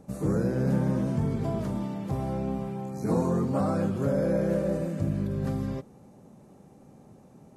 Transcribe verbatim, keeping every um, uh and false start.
Friend, you're my bread.